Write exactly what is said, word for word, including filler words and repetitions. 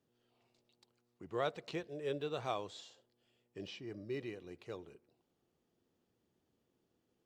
We brought the kitten into the house, and she immediately killed it.